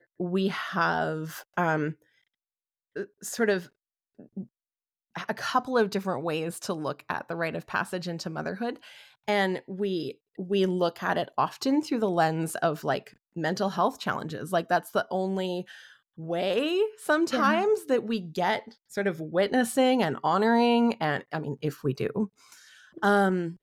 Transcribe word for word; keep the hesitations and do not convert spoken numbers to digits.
we have um, sort of a couple of different ways to look at the rite of passage into motherhood. And we we look at it often through the lens of like mental health challenges. Like that's the only way sometimes yeah. that we get sort of witnessing and honoring. And I mean, if we do, um,